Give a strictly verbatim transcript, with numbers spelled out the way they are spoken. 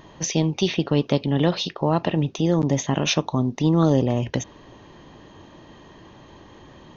científico y tecnológico ha permitido un desarrollo continuo de la especialidad.